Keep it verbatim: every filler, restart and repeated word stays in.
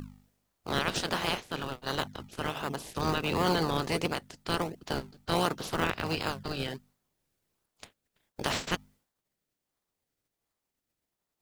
معرفش ده هيحصل ولا لأ بصراحة، بس هما بيقولوا إن المواضيع دي بقت تتطور تتطور بسرعة أوي أوي يعني. ده